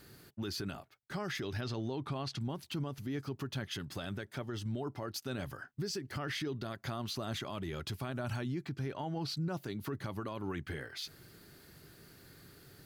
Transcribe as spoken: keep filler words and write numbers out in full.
Listen up. CarShield has a low-cost month-to-month vehicle protection plan that covers more parts than ever. Visit carshield.com slash audio to find out how you could pay almost nothing for covered auto repairs.